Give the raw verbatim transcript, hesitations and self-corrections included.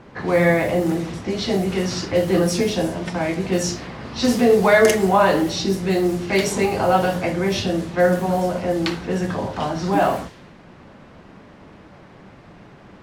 wear a demonstration because a demonstration. I'm sorry because she's been wearing one. She's been facing a lot of aggression, verbal and physical as well.